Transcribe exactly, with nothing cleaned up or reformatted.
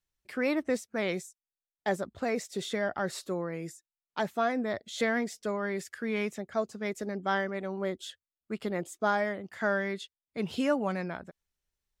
created this space as a place to share our stories. I find that sharing stories creates and cultivates an environment in which we can inspire, encourage, and heal one another.